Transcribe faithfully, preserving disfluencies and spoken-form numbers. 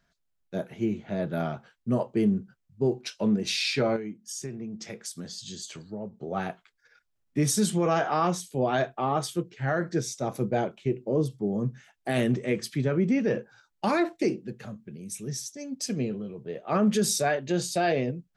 that he had uh, not been booked on this show, sending text messages to Rob Black. This is what I asked for. I asked for character stuff about Kit Osborne, and X P W did it. I think the company's listening to me a little bit. I'm just, say, just saying,